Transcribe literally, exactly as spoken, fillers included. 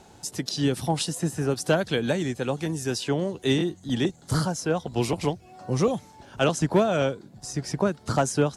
C'était qui franchissait ces obstacles. Là, il est à l'organisation et il est traceur. Bonjour Jean. Bonjour. Alors c'est quoi, euh, c'est, c'est quoi être traceur ?